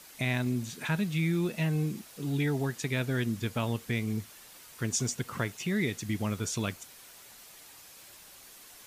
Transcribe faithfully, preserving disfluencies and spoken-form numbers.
And how did you and Lear work together in developing, for instance, the criteria to be one of the select?